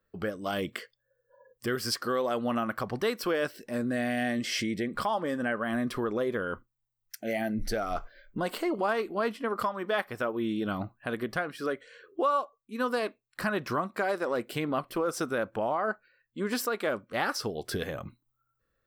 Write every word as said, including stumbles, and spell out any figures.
a bit like, there was this girl I went on a couple dates with, and then she didn't call me, and then I ran into her later. And uh, I'm like, hey, why why did you never call me back? I thought we, you know, had a good time. She's like, well, you know that kind of drunk guy that like came up to us at that bar? You were just like a asshole to him.